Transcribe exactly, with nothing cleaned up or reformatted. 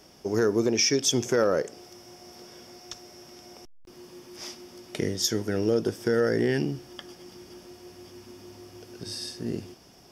Over here, we're going to shoot some ferrite. Okay, so we're going to load the ferrite in. Let's see.